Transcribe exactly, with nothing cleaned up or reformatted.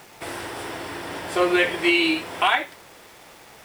So the, the I